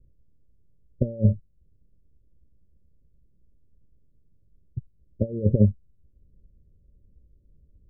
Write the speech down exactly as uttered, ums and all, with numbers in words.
اه ايوه فاهم.